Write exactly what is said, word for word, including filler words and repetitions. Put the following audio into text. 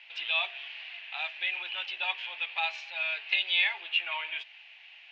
Naughty Dog. I've been with Naughty Dog for the past uh, ten years, which in our industry